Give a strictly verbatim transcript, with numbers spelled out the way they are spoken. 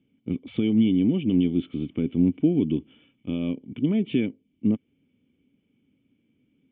свое мнение можно мне высказать по этому поводу? Понимаете,